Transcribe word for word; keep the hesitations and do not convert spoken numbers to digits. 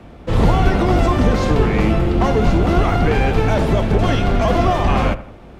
Chronicles of history are as rapid as the blink of an eye.